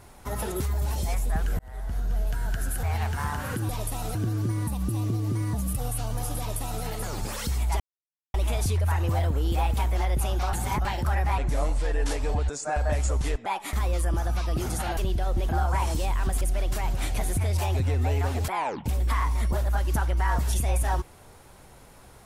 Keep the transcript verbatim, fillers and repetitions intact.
You can find me with a weed at captain of the team, boss hat like a quarterback. Gon' fit a nigga with the snapback, so get back. High as a motherfucker, you just a skinny dope nigga, low rack. Yeah, I'ma skip spinning crack, cause it's kush gang. Get laid on your back. Hi, what the fuck you talking about? She say something.